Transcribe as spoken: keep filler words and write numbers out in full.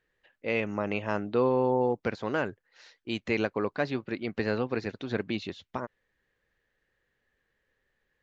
eh, manejando personal y te la colocas y, ofre- y empezás a ofrecer tus servicios. ¡Pam!